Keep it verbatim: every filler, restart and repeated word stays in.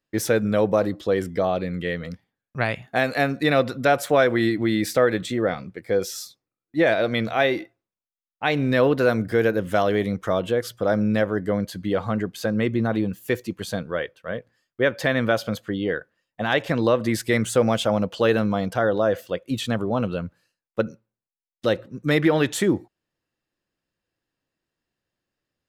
you said nobody plays God in gaming. Right. And, and you know, th- that's why we, we started G-Round, because, yeah, I mean, I I know that I'm good at evaluating projects, but I'm never going to be one hundred percent, maybe not even fifty percent right, right? We have ten investments per year. And I can love these games so much, I want to play them my entire life, like each and every one of them. But like maybe only two